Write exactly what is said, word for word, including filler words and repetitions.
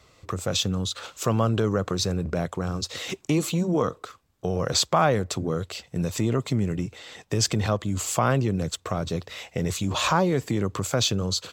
professionals from underrepresented backgrounds. If you work or aspire to work in the theater community, this can help you find your next project. And if you hire theater professionals,